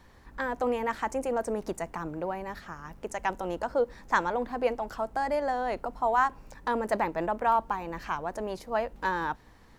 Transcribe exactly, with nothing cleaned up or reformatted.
ตรงนี้นะคะจริงๆเราจะมีกิจกรรมด้วยนะคะกิจกรรมตรงนี้ก็คือสามารถลงทะเบียนตรงเคาน์เตอร์ได้เลยก็เพราะว่ามันจะแบ่งเป็นรอบๆไปนะคะว่าจะมีช่วย